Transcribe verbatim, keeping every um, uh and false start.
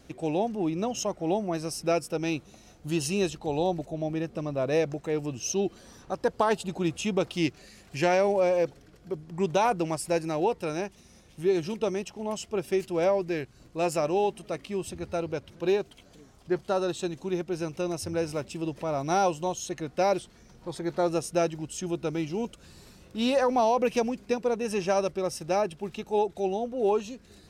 Colombo, e não só Colombo, mas as cidades também vizinhas de Colombo, como Almirante Tamandaré, Bocaiúva do Sul, até parte de Curitiba, que já é, é grudada uma cidade na outra, né? Juntamente com o nosso prefeito Helder Lazarotto, está aqui o secretário Beto Preto, o deputado Alexandre Cury representando a Assembleia Legislativa do Paraná, os nossos secretários, o secretário da cidade, Guto Silva, também junto. E é uma obra que há muito tempo era desejada pela cidade, porque Colombo hoje